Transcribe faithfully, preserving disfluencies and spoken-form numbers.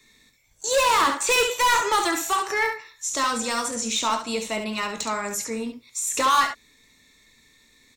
Yeah, take that, motherfucker! Styles yells as he shot the offending avatar on screen. Scott